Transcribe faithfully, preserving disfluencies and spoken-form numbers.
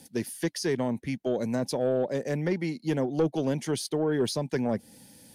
they fixate on people, and that's all. And maybe, you know, local interest story or something like